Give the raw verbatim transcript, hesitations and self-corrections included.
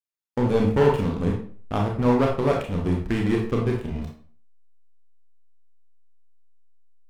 Unfortunately, I have no recollection of these previous conditions.